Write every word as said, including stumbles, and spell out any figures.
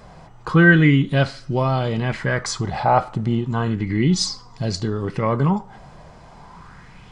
Clearly F Y and F X would have to be at ninety degrees as they're orthogonal.